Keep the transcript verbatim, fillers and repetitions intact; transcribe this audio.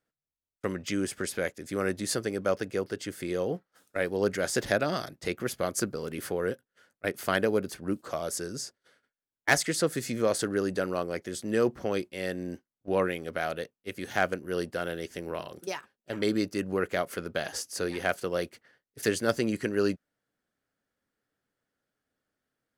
from a Jewish perspective. You want to do something about the guilt that you feel, right? We'll address it head on. Take responsibility for it, right? Find out what its root cause is. Ask yourself if you've also really done wrong. Like, there's no point in worrying about it if you haven't really done anything wrong. Yeah. And maybe it did work out for the best. So you have to, like, if there's nothing you can really